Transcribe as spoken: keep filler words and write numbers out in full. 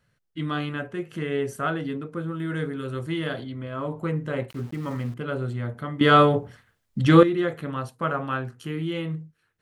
Imagínate que estaba leyendo pues un libro de filosofía y me he dado cuenta de que últimamente la sociedad ha cambiado. Yo diría que más para mal que bien,